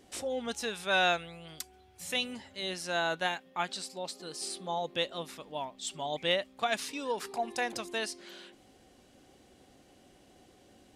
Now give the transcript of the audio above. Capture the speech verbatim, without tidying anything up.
formative um, thing is uh, that I just lost a small bit of, well, small bit, quite a few of content of this